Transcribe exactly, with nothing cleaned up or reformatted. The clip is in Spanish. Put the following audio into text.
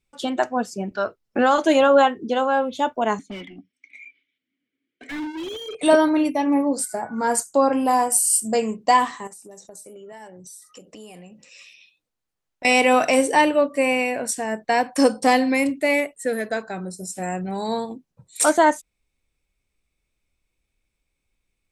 ochenta por ciento. Lo otro yo lo voy a, yo lo voy a luchar por hacerlo. A mí lo de militar me gusta más por las ventajas, las facilidades que tiene, pero es algo que, o sea, está totalmente sujeto a cambios, o sea, no, O sea,